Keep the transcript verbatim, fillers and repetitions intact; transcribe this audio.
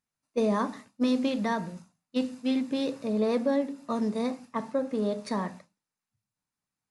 There may be double. It will be labeled on the appropriate chart.